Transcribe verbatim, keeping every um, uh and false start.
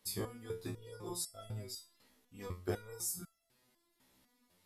Yo tenía dos años y apenas